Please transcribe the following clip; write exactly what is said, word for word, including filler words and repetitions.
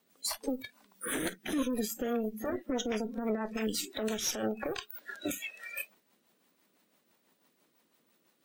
Тут достается, можно заправлять эту машинку.